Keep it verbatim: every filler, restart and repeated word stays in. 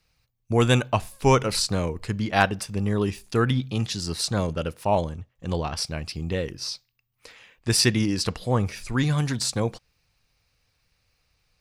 More than a foot of snow could be added to the nearly thirty inches of snow that have fallen in the last nineteen days. The city is deploying three hundred snowplows